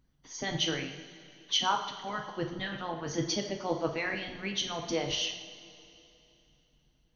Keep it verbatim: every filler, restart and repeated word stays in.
century. Chopped pork with knödel was a typical Bavarian regional dish.